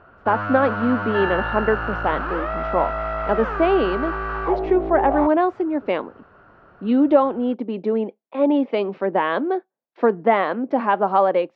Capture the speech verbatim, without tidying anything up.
That's not you being one hundred percent in control. Now, the same is true for everyone else in your family. You don't need to be doing anything for them, for them to have the holiday